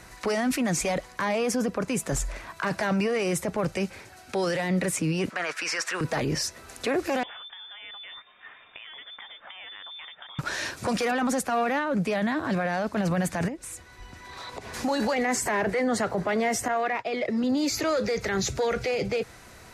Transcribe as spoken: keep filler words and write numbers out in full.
puedan financiar a esos deportistas. A cambio de este aporte podrán recibir beneficios tributarios. Yo creo que ahora... ¿Con quién hablamos hasta ahora? Diana Alvarado, con las buenas tardes. Muy buenas tardes, nos acompaña a esta hora el ministro de Transporte de